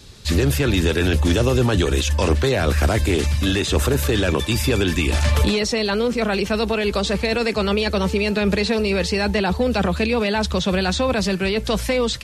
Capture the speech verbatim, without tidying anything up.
Residencia líder en el cuidado de mayores, Orpea Aljaraque, les ofrece la noticia del día. Y es el anuncio realizado por el consejero de Economía, Conocimiento, Empresa y Universidad de la Junta, Rogelio Velasco, sobre las obras del proyecto CEUS